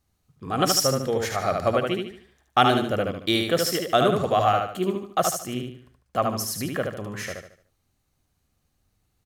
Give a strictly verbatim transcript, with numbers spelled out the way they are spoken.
मनस्सन्तोषः भवति। अनन्तरम् एकस्य अनुभवः किम् अस्ति तं स्वीकर्तुं शक्नोति।